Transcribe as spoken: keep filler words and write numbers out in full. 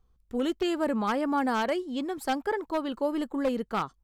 புலித்தேவர் மாயமான அறை இன்னும் சங்கரன்கோவில் கோவிலுக்குள்ள இருக்கா?